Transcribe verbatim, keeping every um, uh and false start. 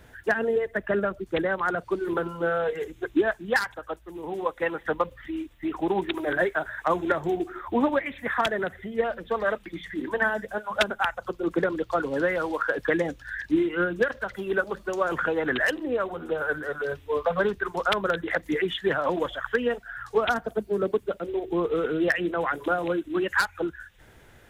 يعني يتكلم في كلام على كل من يعتقد انه هو كان السبب في في خروجه من الهيئه او له، وهو يعيش في حاله نفسيه ان شاء الله ربي يشفيه منها، لانه انا اعتقد ان الكلام اللي قاله هذايا هو كلام يرتقي الى مستوى الخيال العلمي او نظريه المؤامره اللي يحب يعيش فيها هو شخصيا، واعتقد انه لابد انه يعي نوعا ما ويتعقل